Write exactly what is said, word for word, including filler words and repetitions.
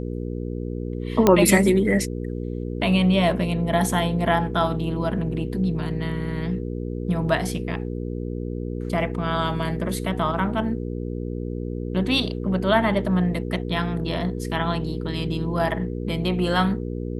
Oh, bisa Pengen sih, bisa sih. pengen ya, pengen ngerasain ngerantau di luar negeri itu gimana. Nyoba sih Kak, cari pengalaman. Terus kata orang kan, tapi kebetulan ada teman deket yang dia sekarang lagi kuliah di luar dan dia bilang